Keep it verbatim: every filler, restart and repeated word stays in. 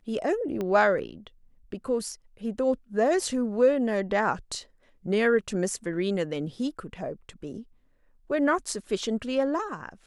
He only worried because he thought those who were no doubt nearer to Miss Verena than he could hope to be were not sufficiently alive.